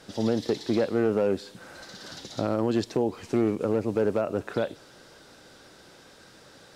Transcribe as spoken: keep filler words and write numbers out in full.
Mintic to get rid of those. Uh, we'll just talk through a little bit about the correct